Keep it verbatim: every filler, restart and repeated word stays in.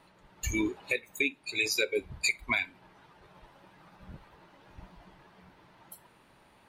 to Hedvig Elisabeth Ekman.